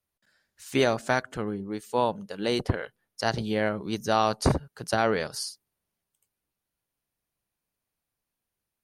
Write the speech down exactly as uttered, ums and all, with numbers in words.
Fear Factory reformed later that year without Kazarios.